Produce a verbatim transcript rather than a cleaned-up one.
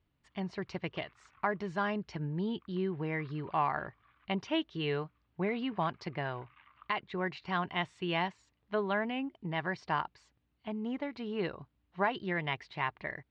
and certificates are designed to meet you where you are and take you where you want to go. At Georgetown S C S, the learning never stops, and neither do you. Write your next chapter.